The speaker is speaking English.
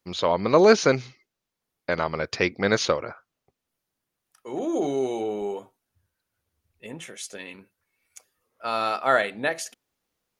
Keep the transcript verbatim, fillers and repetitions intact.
So I'm going to listen, and I'm going to take Minnesota. Ooh. Interesting. Uh, all right, next